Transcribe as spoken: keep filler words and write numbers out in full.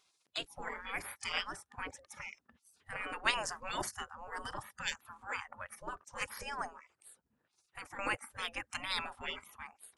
It's one of the most stylish pointed tails, and on the wings of most of them were little spots of red which looked like sealing wax, and from which they get the name of wax wings.